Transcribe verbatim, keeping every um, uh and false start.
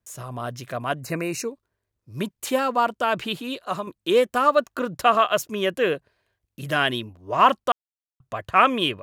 सामाजिकमाध्यमेषु मिथ्यावार्ताभिः अहं एतावत् क्रुद्धः अस्मि यत् इदानीं वार्ताः न पठाम्येव।